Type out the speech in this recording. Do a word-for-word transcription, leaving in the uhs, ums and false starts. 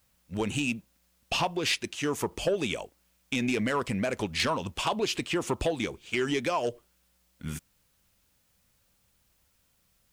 when he published the cure for polio in the American Medical Journal, to publish the cure for polio, here you go.